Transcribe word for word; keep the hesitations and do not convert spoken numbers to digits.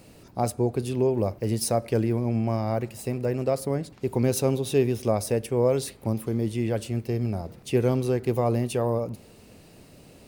as bocas de lobo lá. A gente sabe que ali é uma área que sempre dá inundações e começamos o serviço lá às sete horas, que quando foi meio-dia já tinha terminado. Tiramos o equivalente ao